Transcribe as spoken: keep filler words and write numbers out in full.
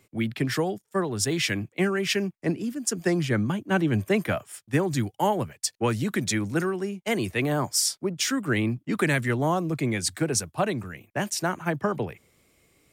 weed control, fertilization, aeration, and even some things you might not even think of. They'll do all of it, while you can do literally anything else. With TruGreen, you can have your lawn looking as good as a putting green. That's not hyperbole.